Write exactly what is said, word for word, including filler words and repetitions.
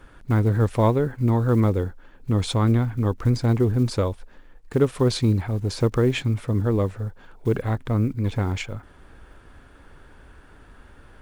Neither her father, nor her mother, nor Sonia, nor Prince Andrew himself could have foreseen how the separation from her lover would act on Natasha.